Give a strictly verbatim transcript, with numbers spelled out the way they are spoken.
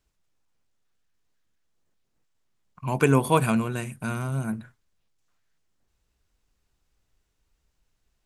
อ๋อเป็นโลคอลแถวนู้นเลยอ่า